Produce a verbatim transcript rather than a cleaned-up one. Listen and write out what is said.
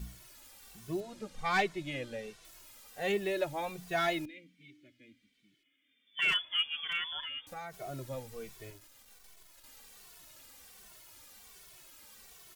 दूध फाटि गेल अछि, एहि लेल हम चाय नहि पी सकैत छी। साक अनुभव होइत अछि।